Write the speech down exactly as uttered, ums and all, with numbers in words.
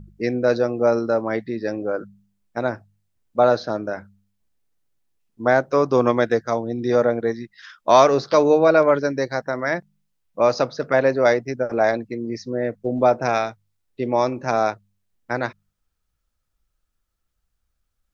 In the jungle the mighty jungle, है ना। बड़ा शानदार। मैं तो दोनों में देखा हूँ, हिंदी और अंग्रेजी। और उसका वो वाला वर्जन देखा था मैं। और सबसे पहले जो आई थी द लायन किंग, जिसमें पुम्बा था, टिमोन था, है ना।